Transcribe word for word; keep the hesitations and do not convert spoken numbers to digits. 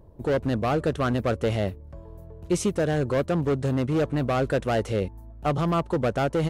को अपने बाल कटवाने पड़ते हैं। इसी तरह गौतम बुद्ध ने भी अपने बाल कटवाए थे। अब हम आपको बताते हैं